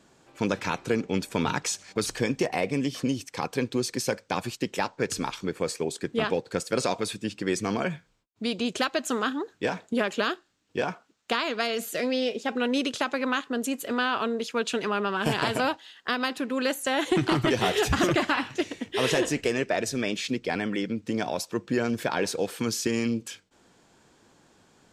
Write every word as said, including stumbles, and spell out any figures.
von der Katrin und von Max. Was könnt ihr eigentlich nicht? Katrin, du hast gesagt, darf ich die Klappe jetzt machen, bevor es losgeht ja. beim Podcast? Wäre das auch was für dich gewesen einmal? Wie, die Klappe zu machen? Ja. Ja, klar. Ja. Geil, weil es irgendwie, ich habe noch nie die Klappe gemacht, man sieht's immer und ich wollte schon immer mal machen. Also einmal To-Do-Liste. Abgehakt. Abgehakt. Aber seid ihr generell beide so Menschen, die gerne im Leben Dinge ausprobieren, für alles offen sind?